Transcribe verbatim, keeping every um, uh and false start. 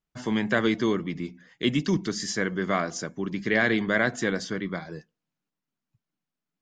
fomentava i torbidi, e di tutto si sarebbe valsa pur di creare imbarazzi alla sua rivale.